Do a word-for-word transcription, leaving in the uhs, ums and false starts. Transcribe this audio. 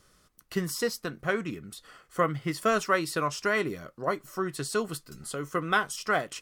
consistent podiums from his first race in Australia right through to Silverstone. So from that stretch,